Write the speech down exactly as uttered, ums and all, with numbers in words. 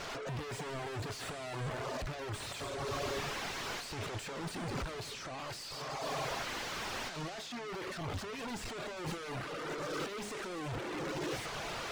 Therefore, Lucasfilm post-sequel trilogy, post-Tross. Unless you were to completely skip over basically